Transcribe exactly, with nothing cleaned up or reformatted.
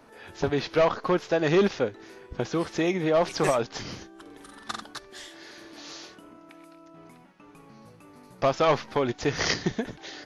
So, ich brauche kurz deine Hilfe. Versucht sie irgendwie aufzuhalten. Pass auf, Politik.